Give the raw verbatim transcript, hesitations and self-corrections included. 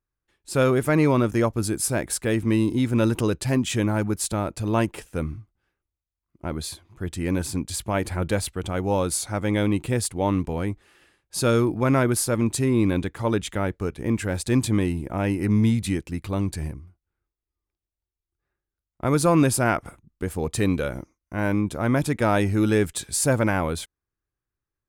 So if anyone of the opposite sex gave me even a little attention, I would start to like them. I was pretty innocent despite how desperate I was, having only kissed one boy. So when I was seventeen and a college guy put interest into me, I immediately clung to him. I was on this app before Tinder, and I met a guy who lived seven hours.